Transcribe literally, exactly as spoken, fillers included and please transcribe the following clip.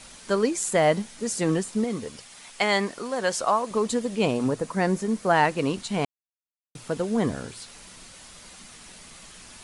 The least said, the soonest mended. And let us all go to the game with a crimson flag in each hand for the winners.